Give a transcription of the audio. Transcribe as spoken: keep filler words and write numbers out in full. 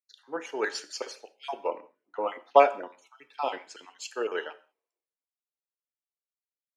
commercially successful album, going platinum three times in Australia.